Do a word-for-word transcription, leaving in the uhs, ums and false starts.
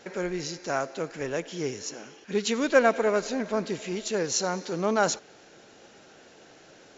per visitato quella chiesa. Ricevuta l'approvazione pontificia, il santo non ha